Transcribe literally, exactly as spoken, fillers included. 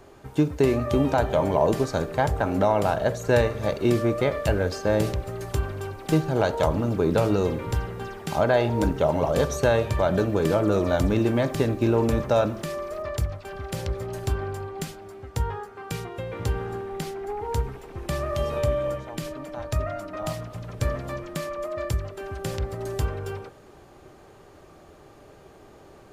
Trước tiên chúng ta chọn lỗi của sợi cáp cần đo là ép xê hay i vê kép rờ xê. Tiếp theo là chọn đơn vị đo lường. Ở đây mình chọn lỗi ép xê và đơn vị đo lường là mm trên kN.